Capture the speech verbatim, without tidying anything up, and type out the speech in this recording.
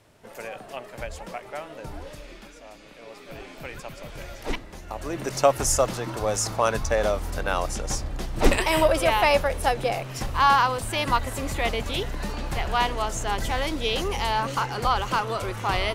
Pretty unconventional background, and so it was a pretty, pretty tough subject. I believe the toughest subject was quantitative analysis. And what was your yeah. favourite subject? Uh, I would say marketing strategy. That one was uh, challenging, uh, a lot of hard work required,